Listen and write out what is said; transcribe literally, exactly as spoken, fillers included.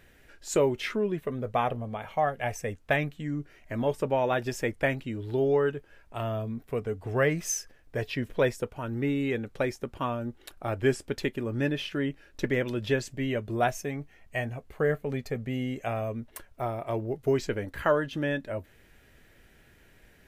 So truly from the bottom of my heart, I say thank you. And most of all, I just say thank you, Lord, um, for the grace that you've placed upon me and placed upon uh, this particular ministry to be able to just be a blessing and prayerfully to be um, uh, a voice of encouragement, of